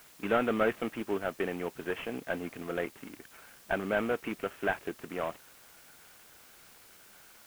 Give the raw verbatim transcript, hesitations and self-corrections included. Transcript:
You learn the most from people who have been in your position and who can relate to you. And remember, people are flattered to be asked